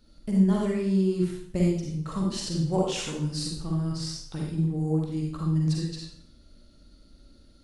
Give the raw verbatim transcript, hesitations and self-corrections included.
Another eve bent in constant watchfulness upon us, I inwardly commented.